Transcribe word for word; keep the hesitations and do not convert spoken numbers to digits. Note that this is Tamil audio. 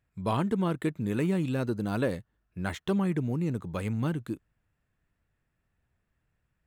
பாண்ட் மார்கெட் நிலையா இல்லாததுனால நஷ்டமாயிடுமோன்னு எனக்கு பயமா இருக்கு.